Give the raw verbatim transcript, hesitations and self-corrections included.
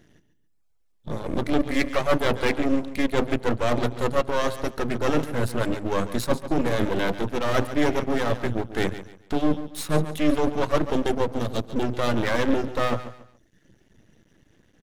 मतलब ये कहा जाता है कि उनके जब भी दरबार लगता था तो आज तक कभी गलत फैसला नहीं हुआ, कि सबको न्याय मिला है। तो फिर आज भी अगर वो यहाँ पे होते तो सब चीजों को, हर बंदे को अपना हक मिलता, न्याय मिलता।